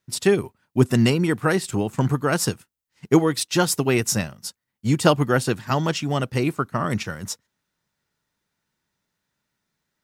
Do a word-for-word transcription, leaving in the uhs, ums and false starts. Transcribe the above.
too, with the Name Your Price tool from Progressive. It works just the way it sounds. You tell Progressive how much you want to pay for car insurance,